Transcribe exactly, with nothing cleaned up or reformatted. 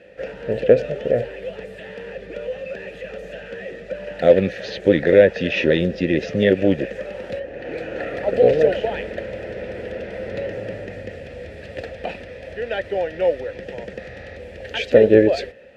Интересно, прям. А в инфс поиграть еще интереснее будет. четыре девять.